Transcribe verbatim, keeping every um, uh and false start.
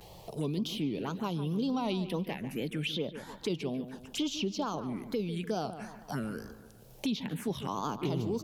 我们取蓝话营另外一种感觉就是这种支持教育对于一个呃地产富豪啊，他如何